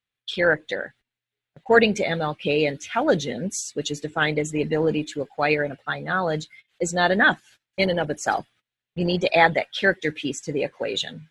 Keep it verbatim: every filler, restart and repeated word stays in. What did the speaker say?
character. According to M L K, intelligence, which is defined as the ability to acquire and apply knowledge, is not enough in and of itself. You need to add that character piece to the equation.